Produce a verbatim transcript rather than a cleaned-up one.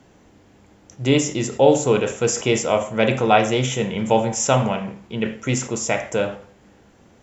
This is also the first case of radicalisation involving someone in the preschool sector.